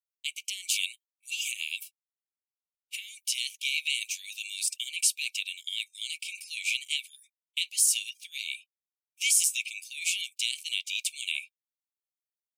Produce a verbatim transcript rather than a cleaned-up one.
At detention, we have how death gave Andrew the most unexpected and ironic conclusion ever. Episode three. This is the conclusion of Death in a D twenty.